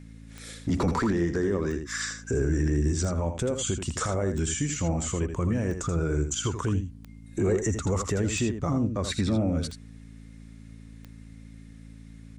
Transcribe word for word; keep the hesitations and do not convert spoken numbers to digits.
Y compris les, d'ailleurs les, les, les inventeurs, ceux qui travaillent dessus sont, sont les premiers à être euh, surpris, ouais, et voire terrifiés par, parce qu'ils ont